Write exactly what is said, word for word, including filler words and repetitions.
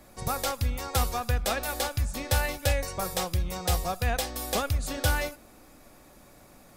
Pras novinha analfabeta, olha pra me ensinar inglês. Pras novinha analfabeta, pra me ensinar inglês.